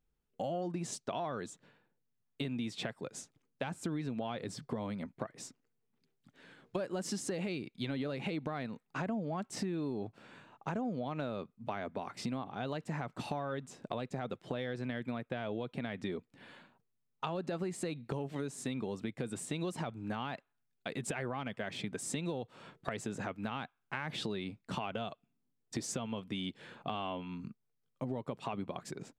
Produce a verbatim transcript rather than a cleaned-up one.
all these stars in these checklists. That's the reason why it's growing in price. But let's just say, hey, you know, you're like, hey, Brian, I don't want to, I don't want to buy a box. You know, I like to have cards. I like to have the players and everything like that. What can I do? I would definitely say go for the singles, because the singles have not, it's ironic actually, the single prices have not actually caught up to some of the um, World Cup hobby boxes.